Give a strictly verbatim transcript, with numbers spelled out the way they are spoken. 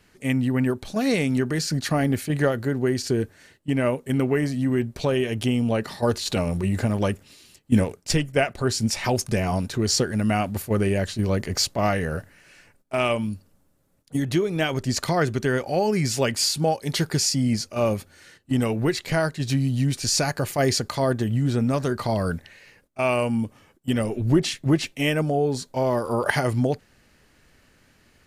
And you, when you're playing, you're basically trying to figure out good ways to, you know, in the ways that you would play a game like Hearthstone, where you kind of like, you know, take that person's health down to a certain amount before they actually like expire. Um, you're doing that with these cards, but there are all these like small intricacies of, you know, which characters do you use to sacrifice a card to use another card? Um, you know, which which animals are or have multiple